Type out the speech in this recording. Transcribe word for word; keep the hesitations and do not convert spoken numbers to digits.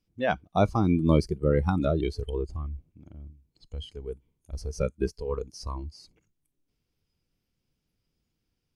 yeah, I find the noise gate very handy. I use it all the time, uh, especially with, as I said, distorted sounds.